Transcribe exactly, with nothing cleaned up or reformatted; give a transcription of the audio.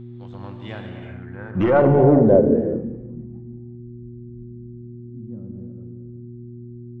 O zaman diğer mühürler... Diğer mühürler de.